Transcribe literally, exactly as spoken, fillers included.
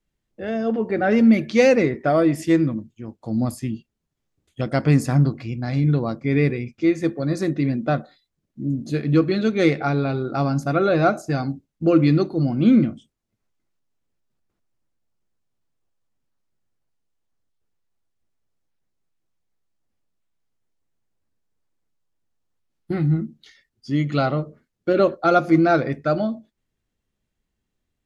Eh, no, porque nadie me quiere, estaba diciéndome. Yo, ¿cómo así? Yo acá pensando que nadie lo va a querer, es que se pone sentimental. Yo, yo pienso que al, al avanzar a la edad se van volviendo como niños. Ujú. Sí, claro. Pero a la final estamos